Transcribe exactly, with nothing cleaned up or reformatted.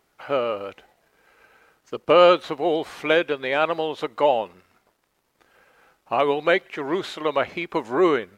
heard. The birds have all fled and the animals are gone. I will make Jerusalem a heap of ruin,